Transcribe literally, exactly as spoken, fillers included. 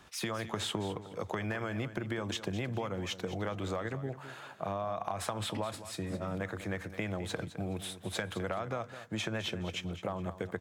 Svi oni koji, su, koji nemaju ni prebivalište, ni boravište u gradu Zagrebu, a, a samo su vlasnici nekakvih nekretnina u, u, u centru grada, više neće moći imati pravo na P P